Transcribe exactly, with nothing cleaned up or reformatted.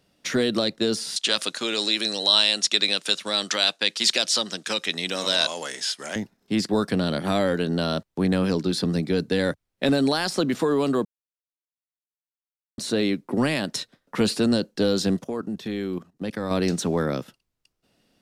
trade like this, Jeff Okudah leaving the Lions, getting a fifth-round draft pick. He's got something cooking, you know oh, that. Always, right? He's working on it hard, and uh, we know he'll do something good there. And then lastly, before we went to say grant, Kristen, that uh, is important to make our audience aware of.